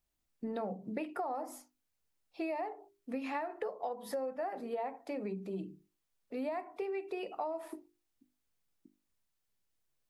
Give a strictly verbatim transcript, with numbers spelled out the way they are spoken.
No, because here we have to observe the reactivity. Reactivity of